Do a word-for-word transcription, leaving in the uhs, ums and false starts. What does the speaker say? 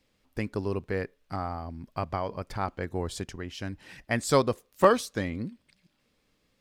think a little bit um, about a topic or a situation. And so the first thing